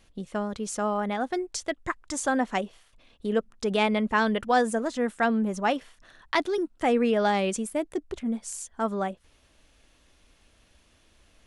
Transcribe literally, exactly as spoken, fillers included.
He thought he saw an elephant that practised on a fife. He looked again and found it was a letter from his wife. At length I realize, he said, the bitterness of life.